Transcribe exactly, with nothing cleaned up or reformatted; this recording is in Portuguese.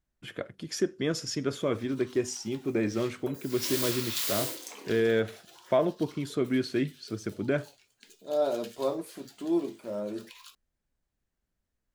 Cara, o que que você pensa, assim, da sua vida daqui a cinco, dez anos? Como que você imagina estar? Eh, fala um pouquinho sobre isso aí, se você puder. Ah, plano futuro, cara.